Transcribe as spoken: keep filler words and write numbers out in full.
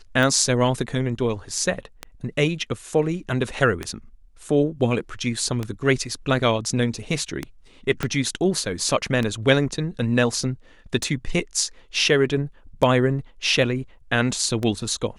As Sir Arthur Conan Doyle has said, an age of folly and of heroism, for while it produced some of the greatest blackguards known to history, it produced also such men as Wellington and Nelson, the two Pitts, Sheridan, Byron, Shelley, and Sir Walter Scott.